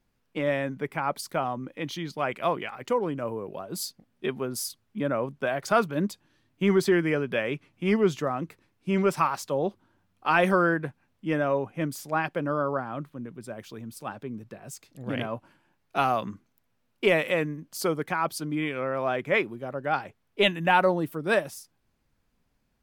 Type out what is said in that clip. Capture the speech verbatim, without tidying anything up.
And the cops come, and she's like, oh, yeah, I totally know who it was. It was, you know, the ex-husband. He was here the other day. He was drunk. He was hostile. I heard, you know, him slapping her around when it was actually him slapping the desk, right. you know. Um, yeah, and so the cops immediately are like, hey, we got our guy. And not only for this,